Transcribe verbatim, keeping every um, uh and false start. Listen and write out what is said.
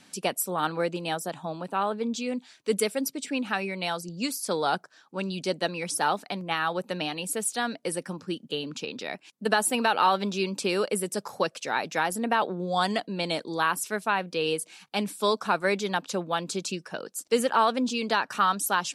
to get salon-worthy nails at home with Olive and June, the difference between how your nails used to look when you did them yourself and now with the Mani system is a complete game changer. The best thing about Olive and June too is it's a quick dry. Dries in about one minute, lasts for five days, and full coverage in up to one to two coats. Visit olive and june dot com slash